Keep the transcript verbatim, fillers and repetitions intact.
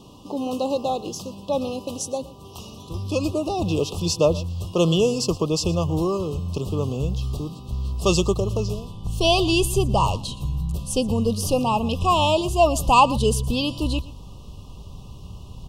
com o mundo ao redor. Isso, pra mim, é felicidade. Ter liberdade. Eu acho que felicidade, pra mim, é isso. Eu poder sair na rua tranquilamente, tudo. Fazer o que eu quero fazer. Felicidade. Segundo o dicionário Michaelis, é o estado de espírito de